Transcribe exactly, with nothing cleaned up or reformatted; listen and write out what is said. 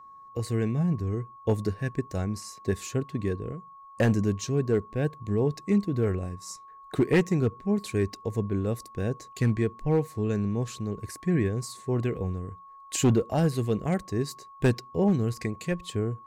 as a reminder of the happy times they've shared together and the joy their pet brought into their lives. Creating a portrait of a beloved pet can be a powerful and emotional experience for their owner. Through the eyes of an artist, pet owners can capture